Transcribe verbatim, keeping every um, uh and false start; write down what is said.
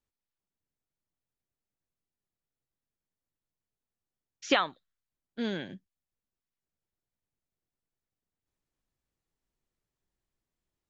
项目，嗯